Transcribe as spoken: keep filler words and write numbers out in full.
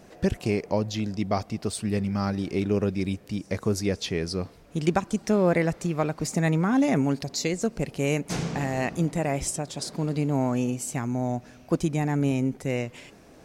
Perché oggi il dibattito sugli animali e i loro diritti è così acceso? Il dibattito relativo alla questione animale è molto acceso perché eh, interessa ciascuno di noi, siamo quotidianamente